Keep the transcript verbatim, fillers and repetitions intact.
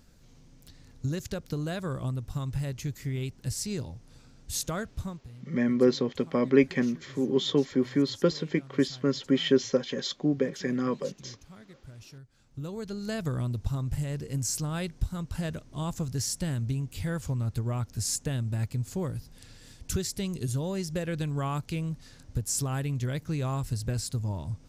Lift up the lever on the pump head to create a seal. Start pumping. Members of the public can also fulfill specific Christmas wishes such as school bags and ovens. Target pressure. Lower the lever on the pump head and slide pump head off of the stem, being careful not to rock the stem back and forth. Twisting is always better than rocking, but sliding directly off is best of all.